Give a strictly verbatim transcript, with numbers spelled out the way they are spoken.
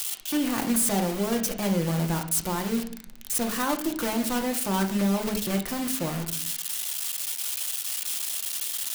He hadn't said a word to anyone about Spotty, so how could Grandfather Frog know what he had come for?